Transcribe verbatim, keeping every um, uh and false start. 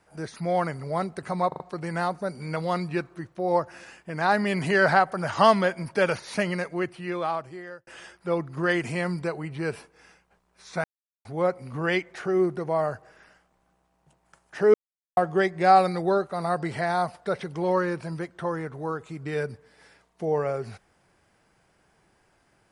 this morning, one to come up for the announcement and the one just before. And I'm in here happen to hum it instead of singing it with you out here. Those great hymns that we just sang. What great truth of our truth, our great God and the work on our behalf. Such a glorious and victorious work He did for us.